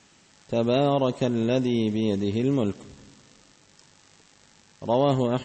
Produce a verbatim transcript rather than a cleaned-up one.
تبارك الذي بيده الملك. رواه أحمد